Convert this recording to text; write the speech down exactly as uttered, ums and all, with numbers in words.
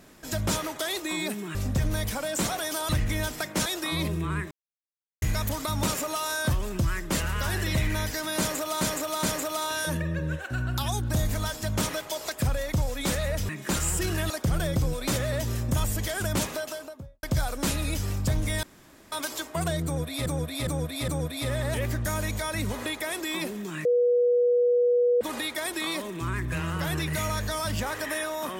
ਜੱਟਾਂ ਨੂੰ ਕਹਿੰਦੀ ਜਿੰਨੇ ਖਰੇ ਸਾਰੇ ਨਾਲ ਲੱਗਿਆ ਟਕਾਈਂਦੀ ਕਾ ਤੁਹਾਡਾ ਮਸਲਾ ਹੈ ਕਹਿੰਦੀ ਇੰਨਾ ਕਿਵੇਂ ਅਸਲਾ ਅਸਲਾ ਅਸਲਾ ਆਓ ਦੇਖ ਲੈ ਜੱਟਾਂ ਦੇ ਪੁੱਤ ਖਰੇ ਗੋਰੀਏ ਸੀਨੇ ਨਾਲ ਖੜੇ ਗੋਰੀਏ ਦੱਸ ਕਿਹੜੇ ਮੁੱਦੇ ਤੇ ਡਿਬੇਟ ਕਰਨੀ ਚੰਗਿਆਂ ਵਿੱਚ ਪੜੇ ਗੋਰੀਏ ਗੋਰੀਏ ਗੋਰੀਏ ਗੋਰੀਏ ਦੇਖ ਕਾਲੀ ਕਾਲੀ ਹੁੱਡੀ ਕਹਿੰਦੀ ਗੁੱਡੀ ਕਹਿੰਦੀ ਕਹਿੰਦੀ ਕਾਲਾ ਕਾਲਾ ਛਕਦੇ ਹੋ